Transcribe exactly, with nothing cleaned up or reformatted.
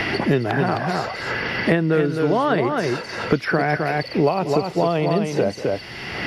in the house. house. And those, and those lights, lights attract, attract lots, lots of flying, flying insects. insects.